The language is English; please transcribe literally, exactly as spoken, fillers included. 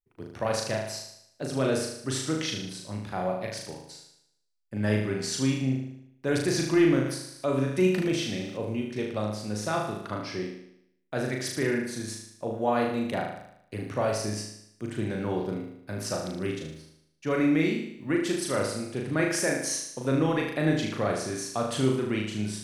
with price caps as well as restrictions on power exports. In neighbouring Sweden, there is disagreement over the decommissioning of nuclear plants in the south of the country, as it experiences a widening gap in prices between the northern and southern regions. Joining me, Richard Sverrisson, to make sense of the Nordic energy crisis are two of the region's